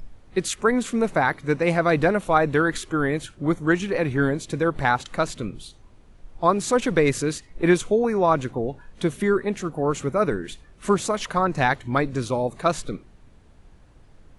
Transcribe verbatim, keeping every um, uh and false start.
It springs from the fact that they have identified their experience with rigid adherence to their past customs. On such a basis, it is wholly logical to fear intercourse with others, for such contact might dissolve custom.